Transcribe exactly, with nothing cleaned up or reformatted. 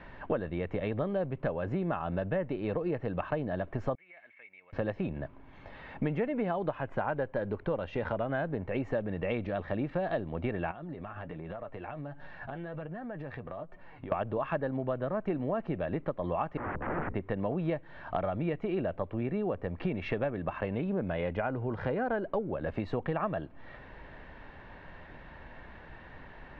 والذي يأتي أيضا بالتوازي مع مبادئ رؤية البحرين الاقتصادية ألفين وثلاثين. من جانبها أوضحت سعادة الدكتورة الشيخة رنا بنت عيسى بن دعيج الخليفة المدير العام لمعهد الإدارة العامة أن برنامج خبرات يعد أحد المبادرات المواكبة للتطلعات التنموية الرامية إلى تطوير وتمكين الشباب البحريني مما يجعله الخيار الأول في سوق العمل.